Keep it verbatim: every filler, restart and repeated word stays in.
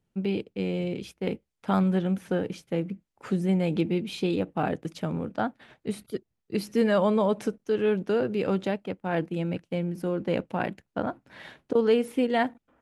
bir e, işte tandırımsı işte bir kuzine gibi bir şey yapardı çamurdan. Üstü, üstüne onu oturttururdu. Bir ocak yapardı. Yemeklerimizi orada yapardık falan. Dolayısıyla